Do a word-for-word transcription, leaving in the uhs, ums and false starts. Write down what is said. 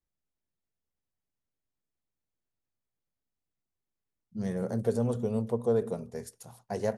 Mira, empezamos con un poco de contexto. Allá